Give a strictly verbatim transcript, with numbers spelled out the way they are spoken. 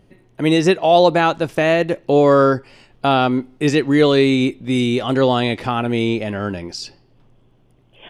I mean, is it all about the Fed, or um, is it really the underlying economy and earnings?